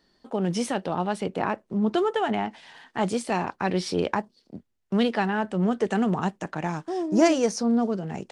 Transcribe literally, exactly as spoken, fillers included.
この時差と合わせて、あ、もともとはね、あ、時差あるし、あ、無理かなと思ってたのもあったから、うんいやうんいや、そんなことないと。